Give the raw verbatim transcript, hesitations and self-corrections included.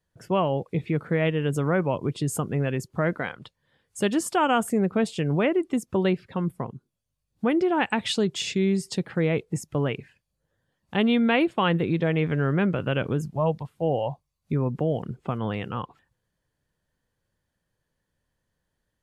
well if you're created as a robot, which is something that is programmed. So just start asking the question, where did this belief come from? When did I actually choose to create this belief? And you may find that you don't even remember that it was well before you were born, funnily enough.